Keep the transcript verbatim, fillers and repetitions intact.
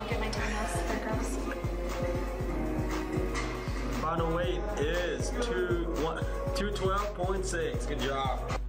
Get my toenails for girls. Final weight is two twelve point six. Good job.